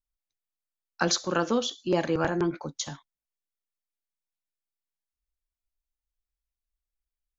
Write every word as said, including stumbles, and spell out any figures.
Els corredors hi arribaren en cotxe.